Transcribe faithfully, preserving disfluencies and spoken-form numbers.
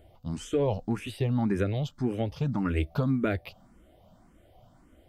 On sort officiellement des annonces pour rentrer dans les comebacks.